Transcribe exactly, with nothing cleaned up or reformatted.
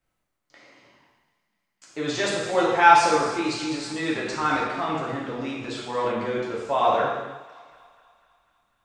It was just before the Passover feast. Jesus knew that time had come for him to leave this world and go to the Father.